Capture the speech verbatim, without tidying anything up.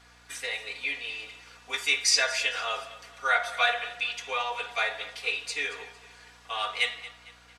thing that you need, with the exception of perhaps vitamin B twelve and vitamin K two. Um, and